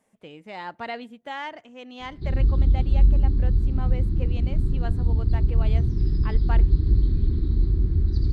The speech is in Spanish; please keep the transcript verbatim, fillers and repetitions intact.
Sí, o sea, para visitar, genial. Te recomendaría que la próxima vez que vienes, si vas a Bogotá, que vayas al parque